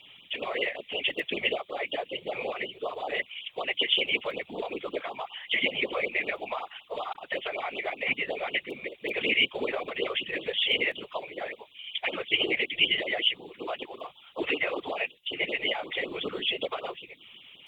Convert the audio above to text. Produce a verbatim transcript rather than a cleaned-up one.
ကျွန်တော်ရဲ့အသင်းဖြစ်တဲ့သူများပရိုက်တာတင်ညာမောလေးယူသွားပါတယ်ဟိုနဲ့ချက်ချင်းဒီဖွဲ့နဲ့ပူအောင်လုပ်တဲ့အခါမှာချက်ချင်းဒီဖွဲ့နဲ့လည်းဟိုမှာဟိုအသက်ဆယ်၅နှစ်ကနေဒီဆယ်၅နှစ်ပြီးမိန်းကလေးတွေကိုယ်တော်မတရားရှိတဲ့ဆက်ရှင်းတဲ့သူကောင်းနေရတယ်ပေါ့အဲ့တော့ဒီနေ့တတိယရရရှိဖို့လိုအပ်တယ်ပေါ့နော်ဟိုဒီတော့တော့ချင်းတဲ့နေရာကိုချက်ကိုဆိုလို့ရှိရင်တပတ်လောက်ရှိတယ်